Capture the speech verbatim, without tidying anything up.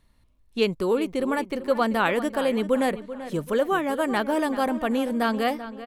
என் தோழி திருமணத்திற்கு வந்த அழகுக்கலை நிபுணர் எவ்வளவு அழகா நக அலங்காரம் பண்ணி இருந்தாங்க